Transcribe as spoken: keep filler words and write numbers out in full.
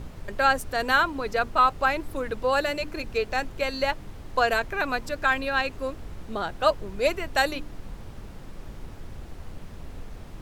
धाकटो आसतना म्हज्या बापायन फुटबॉल आनी क्रिकेटांत केल्ल्या पराक्रमाच्यो काणयो आयकूंक म्हाका उमेद येताली.